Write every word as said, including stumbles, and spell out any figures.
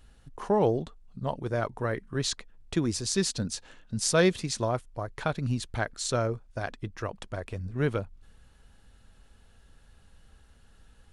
crawled, not without great risk, to his assistance and saved his life by cutting his pack so that it dropped back in the river.